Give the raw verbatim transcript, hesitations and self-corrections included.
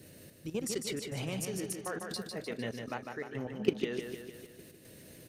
The Institute enhances its partners' effectiveness by creating linkages